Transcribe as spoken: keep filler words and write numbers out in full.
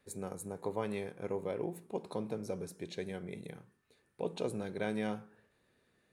na znakowanie rowerów pod kątem zabezpieczenia mienia. Podczas nagrania